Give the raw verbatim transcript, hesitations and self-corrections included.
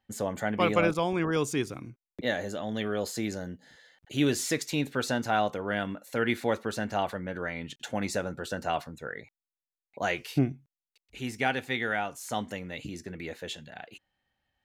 So I'm trying to be But, but like, his only real season. Yeah, his only real season. He was sixteenth percentile at the rim, thirty-fourth percentile from mid-range, twenty-seventh percentile from three. Like, hmm. he's got to figure out something that he's going to be efficient at.